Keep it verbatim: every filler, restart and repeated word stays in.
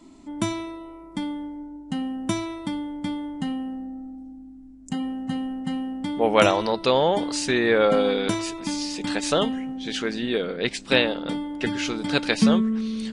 Bon voilà, on entend, c'est euh, c'est très simple, j'ai choisi euh, exprès hein, quelque chose de très très simple.